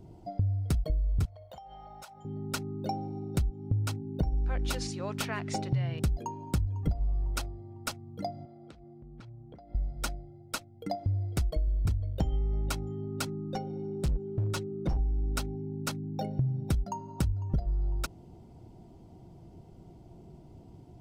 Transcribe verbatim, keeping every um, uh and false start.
Purchase your tracks today.